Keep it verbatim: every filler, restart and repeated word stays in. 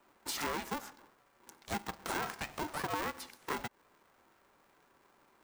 zeven. Je hebt een prachtig boek gemaakt.